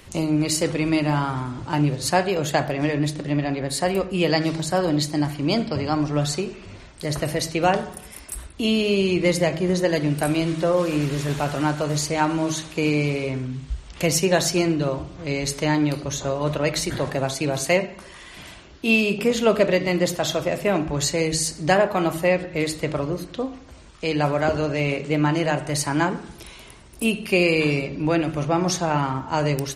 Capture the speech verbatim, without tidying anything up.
En ese primer aniversario, o sea, primero en este primer aniversario y el año pasado en este nacimiento, digámoslo así, de este festival. Y desde aquí, desde el Ayuntamiento y desde el Patronato, deseamos que, que siga siendo este año pues otro éxito, que así va a ser. ¿Y qué es lo que pretende esta asociación? Pues es dar a conocer este producto elaborado de, de manera artesanal y que, bueno, pues vamos a, a degustar.